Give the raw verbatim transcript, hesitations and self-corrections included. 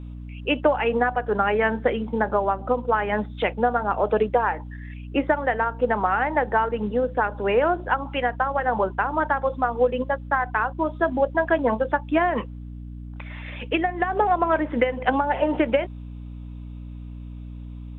Ito ay napatunayan sa isinagawang compliance check ng mga otoridad. Isang lalaki naman na galing New South Wales ang pinatawa ng multa matapos mahuling nagtatago sa boot ng kanyang sasakyan. Ilan lamang ang mga resident ang mga insidente